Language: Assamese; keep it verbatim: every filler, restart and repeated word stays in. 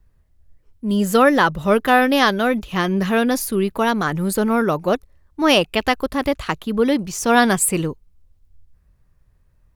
নিজৰ লাভৰ কাৰণে আনৰ ধ্যান ধাৰণা চুৰি কৰা মানুহজনৰ লগত মই একেটা কোঠাতে থাকিবলৈ বিচৰা নাছিলোঁ।